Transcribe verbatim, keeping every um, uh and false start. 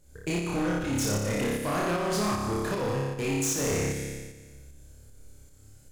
eight corner pizza and get five dollars off with code eight save.